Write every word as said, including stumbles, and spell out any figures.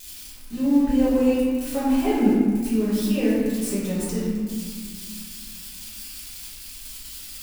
You will be away from him if you are here, he suggested.